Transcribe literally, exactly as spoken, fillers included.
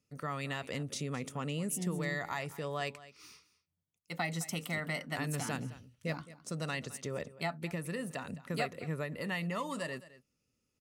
growing up into my twenties to where I feel like if I just take care of it, then it's done. done. Yep. Yeah. So then I just do it. Yep. Because it is done. Because yep. I, because I, and I know that it's